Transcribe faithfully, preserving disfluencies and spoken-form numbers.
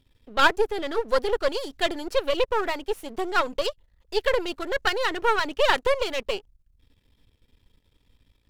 బాధ్యతలను వదులుకొని ఇక్కడి నుంచి వెళ్ళిపోవడానికి సిద్ధంగా ఉంటే, ఇక్కడ మీకున్న పని అనుభవానికి అర్థం లేనట్టే.